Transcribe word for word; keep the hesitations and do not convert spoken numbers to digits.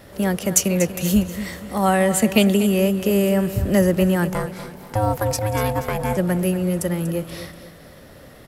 अपनी आँखें अच्छी नहीं लगती, और सेकेंडली ये कि नज़र भी नहीं आता, तो फंक्शन में जाने का फ़ायदा है जब बंदे ही नहीं नज़र आएंगे।